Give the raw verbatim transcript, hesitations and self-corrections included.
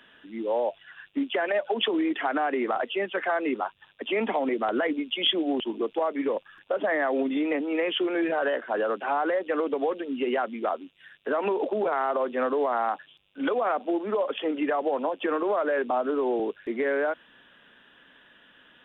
ပြီးတော့ဒီကျန်တဲ့အုပ်ချုပ်ရေးဌာနတွေပါအကျဉ်းစခန်းတွေပါအကျဉ်းထောင်တွေပါလိုက်ပြီးကြီးစုဖို့ဆိုပြီးတော့တွားပြီးတော့သက်ဆိုင်ရာဝန်ကြီးနဲ့ညှိနှိုင်းဆွေးနွေးထားတဲ့အခါကျတော့ဒါလည်းကျွန်တော်တို့သဘောတူညီချက်ရပြီးပါပြီဒါကြောင့်မို့အခုကတော့ကျွန်တော်တို့ကလောက်ရပို့ပြီးတော့အဆင်ပြေတာပေါ့နော်ကျွန်တော်တို့ကလည်းဘာလို့တကယ်